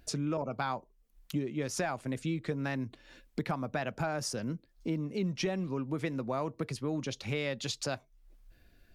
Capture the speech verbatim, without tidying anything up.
It's a lot about you, yourself. And if you can then become a better person in, in general within the world, because we're all just here just to